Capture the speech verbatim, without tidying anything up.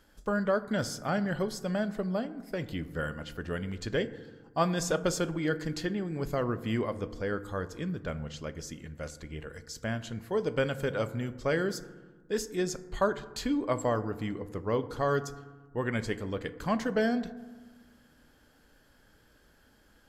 Burn Darkness, I'm your host, the Man from Lang. Thank you very much for joining me today. On this episode, we are continuing with our review of the player cards in the Dunwich Legacy Investigator expansion for the benefit of new players. This is part two of our review of the Rogue cards. We're going to take a look at Contraband,